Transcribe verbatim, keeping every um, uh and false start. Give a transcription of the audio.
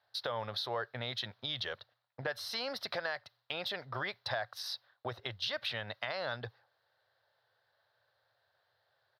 stone of sort in ancient Egypt that seems to connect ancient Greek texts with Egyptian and